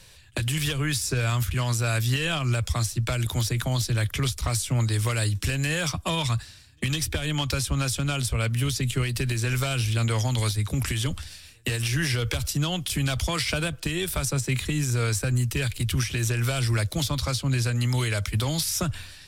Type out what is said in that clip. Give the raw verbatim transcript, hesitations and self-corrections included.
du virus influenza aviaire. La principale conséquence est la claustration des volailles plein air. Or, une expérimentation nationale sur la biosécurité des élevages vient de rendre ses conclusions et elle juge pertinente une approche adaptée face à ces crises sanitaires qui touchent les élevages où la concentration des animaux est la plus dense.